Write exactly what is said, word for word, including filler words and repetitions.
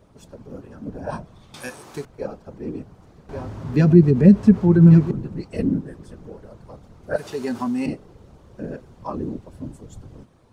aus der början där. Tycker jag att har blivit, ja, vi har blivit bättre på det, men vi borde bli ännu bättre på det. Att, att verkligen ha med eh, allihopa från första början.